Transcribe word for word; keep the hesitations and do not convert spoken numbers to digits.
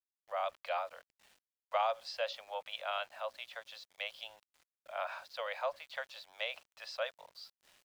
Rob Goddard. Rob's session will be on healthy churches making, uh, sorry, healthy churches make disciples.